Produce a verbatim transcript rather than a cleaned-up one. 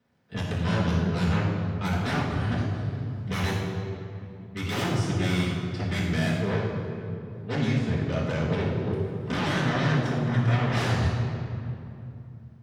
begins to be to be bad. What do you think about that? What,